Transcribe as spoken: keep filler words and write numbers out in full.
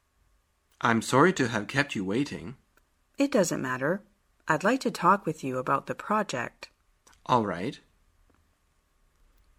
I'm sorry to have kept you waiting. It doesn't matter. I'd like to talk with you about the project. All right.